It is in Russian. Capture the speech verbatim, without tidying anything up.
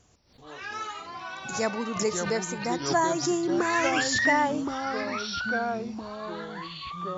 Я буду для тебя всегда твоей малышкой.